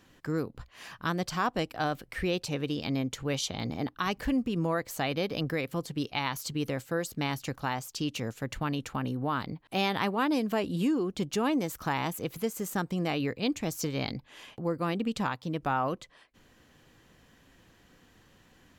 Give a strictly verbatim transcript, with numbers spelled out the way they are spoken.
group on the topic of creativity and intuition. And I couldn't be more excited and grateful to be asked to be their first masterclass teacher for twenty twenty-one. And I want to invite you to join this class if this is something that you're interested in. We're going to be talking about